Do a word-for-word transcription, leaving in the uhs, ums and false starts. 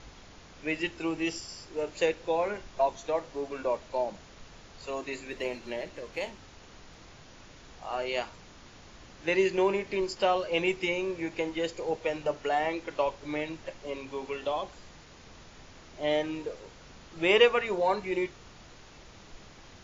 visit through this website called talks dot google dot com. So this is with the internet. Okay. Uh, yeah. There is no need to install anything. You can just open the blank document in Google Docs, and wherever you want, you need